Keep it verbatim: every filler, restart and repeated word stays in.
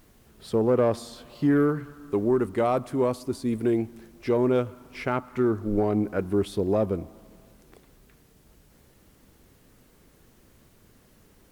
So let us hear the word of God to us this evening, Jonah chapter one at verse eleven.